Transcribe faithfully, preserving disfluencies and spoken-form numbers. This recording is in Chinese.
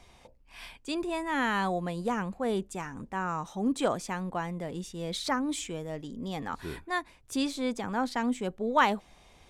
今天啊，我们一样会讲到红酒相关的一些商学的理念哦。那其实讲到商学，不外乎